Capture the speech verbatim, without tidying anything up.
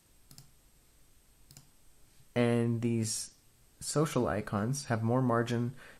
And these social icons have more margin